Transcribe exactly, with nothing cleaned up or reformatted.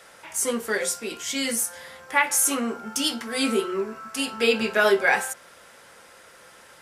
practicing for her speech. She's practicing deep breathing, deep baby belly breath.